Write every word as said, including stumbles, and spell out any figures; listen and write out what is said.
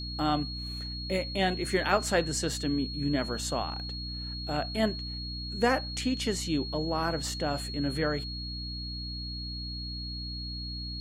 Um, and if you're outside the system, you never saw it. Uh, and that teaches you a lot of stuff in a very